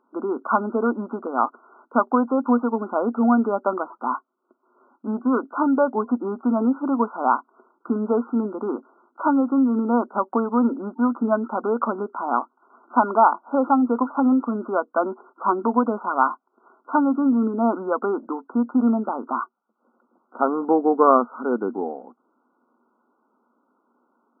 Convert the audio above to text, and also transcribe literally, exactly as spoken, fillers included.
들이 강제로 이주되어 벽골제 보수공사에 동원되었던 것이다. 이주 천백오십일 주년이 흐르고서야 빈제 시민들이 청해진 유민의 벽골군 이주 기념탑을 건립하여 삼가 해상제국 상인 군주였던 장보고 대사와 청해진 유민의 위협을 높이 기리는 바이다. 장보고가 살해되고